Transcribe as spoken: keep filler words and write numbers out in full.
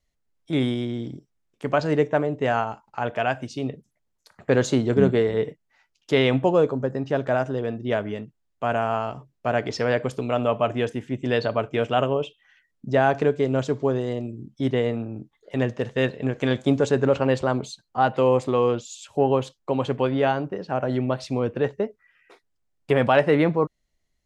y que pasa directamente a, a Alcaraz y Sinner. Pero sí, yo creo Mm. que, que un poco de competencia a Alcaraz le vendría bien para, para que se vaya acostumbrando a partidos difíciles, a partidos largos. Ya creo que no se pueden ir en, en el tercer, en el, en el quinto set de los Grand Slams a todos los juegos como se podía antes. Ahora hay un máximo de trece, que me parece bien por